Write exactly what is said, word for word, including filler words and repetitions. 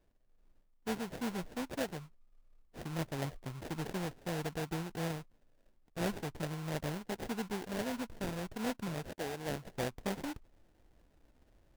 We will see the three children. She never left them. She was so afraid of their being ill. Also telling Mother that she would do all in her power to make Mark stay in life for a present.